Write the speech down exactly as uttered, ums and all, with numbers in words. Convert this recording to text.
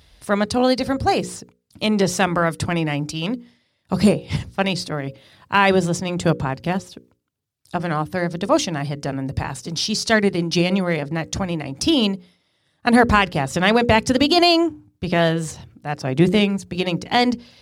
from a totally different place in December of twenty nineteen. Okay, funny story. I was listening to a podcast of an author of a devotion I had done in the past, and she started in January of twenty nineteen on her podcast. And I went back to the beginning because that's how I do things, beginning to end.